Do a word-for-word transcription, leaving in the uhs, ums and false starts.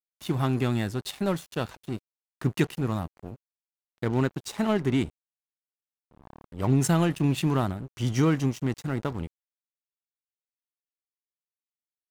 오티티 환경에서 채널 숫자가 갑자기 급격히 늘어났고 대부분의 또 채널들이 영상을 중심으로 하는 비주얼 중심의 채널이다 보니까